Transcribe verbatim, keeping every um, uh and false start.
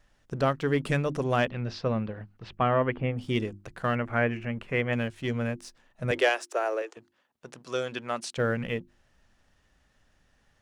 The doctor rekindled the light in the cylinder. The spiral became heated. The current of hydrogen came in in a few minutes, and the gas dilated, but the balloon did not stir an inch.